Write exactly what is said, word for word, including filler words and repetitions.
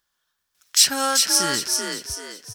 车子